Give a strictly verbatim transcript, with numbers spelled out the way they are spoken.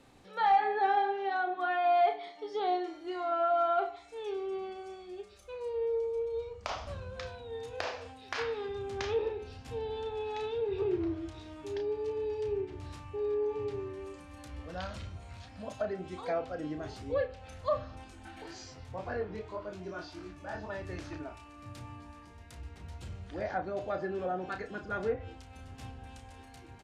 Basta mia amore, Gesù. Voilà, moi pas de me dire pas de me machine. Oui. Oh. Moi pas de me dire pas de me machine. Bah ça m'a intéressé là. Ouais, avec on croise nous là, nous paquet maintenant vrai.